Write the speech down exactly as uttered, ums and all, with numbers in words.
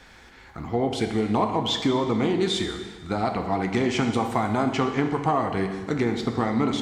and hopes it will not obscure the main issue, that of allegations of financial impropriety against the Prime Minister.